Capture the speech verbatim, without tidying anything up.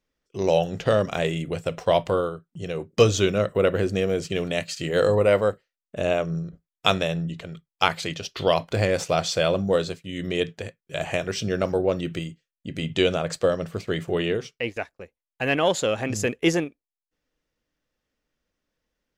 long term, that is with a proper, you know, Bazuna, or whatever his name is, you know, next year or whatever. Um, and then you can actually just drop De Gea slash sell him. Whereas if you made Henderson your number one, you'd be you'd be doing that experiment for three, four years. Exactly. And then also Henderson mm. isn't